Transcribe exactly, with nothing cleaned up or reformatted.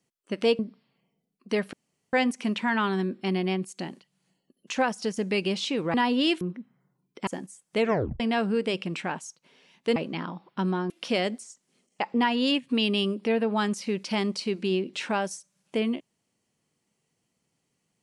that they, their friends can turn on them in an instant. Trust is a big issue, right? Naive essence. They don't really know who they can trust. Then right now among kids, naive meaning they're the ones who tend to be trust. They